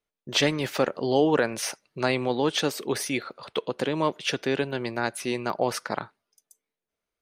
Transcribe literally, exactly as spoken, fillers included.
Дженніфер Лоуренс – наймолодша з усіх, хто отримав чотири номінації на Оскара.